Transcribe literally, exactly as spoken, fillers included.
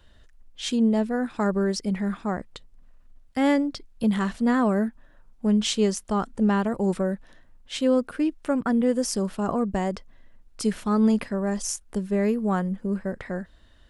she never harbors in her heart. And in half an hour, when she has thought the matter over, she will creep from under the sofa or bed to fondly caress the very one who hurt her.